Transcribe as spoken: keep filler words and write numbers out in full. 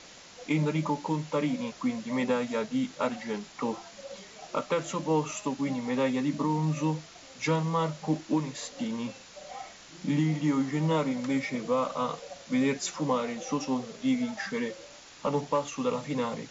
Enrico Contarini, quindi medaglia di argento. Al terzo posto, quindi medaglia di bronzo, Gianmarco Onestini. Lilio Gennaro invece va a veder sfumare il suo sogno di vincere ad un passo dalla finale